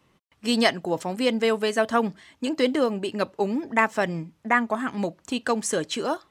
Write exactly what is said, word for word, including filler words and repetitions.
Ghi nhận của phóng viên vê o vê Giao thông, những tuyến đường bị ngập úng đa phần đang có hạng mục thi công sửa chữa